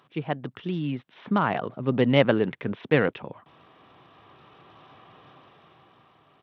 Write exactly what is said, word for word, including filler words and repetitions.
She had the pleased smile of a benevolent conspirator.